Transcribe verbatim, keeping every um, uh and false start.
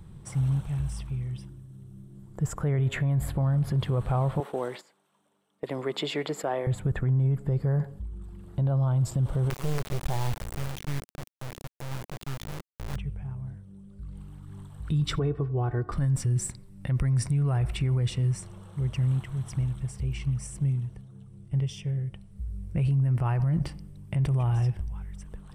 seeming gas spheres. This clarity transforms into a powerful force that enriches your desires with renewed vigor and aligns them perfectly with your path and your power. Each wave of water cleanses and brings new life to your wishes. Your journey towards manifestation is smooth and assured, making them vibrant and alive.